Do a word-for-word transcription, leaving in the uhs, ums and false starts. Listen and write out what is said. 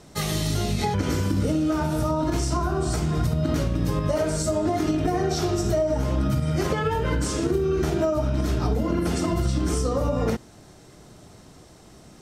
In my father's house, there's so many mansions there. If there ever true, you know, I would have told you so.